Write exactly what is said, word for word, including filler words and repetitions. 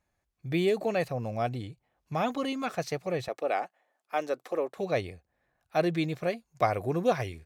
बेयो गनायथाव नङा दि माबोरै माखासे फरायसाफोरा आनजादफोराव थगायो आरो बेनिफ्राय बारग'नोबो हायो!